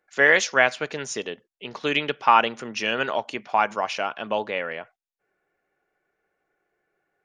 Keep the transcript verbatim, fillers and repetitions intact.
Various routes were considered, including departing from German-occupied Russia and Bulgaria.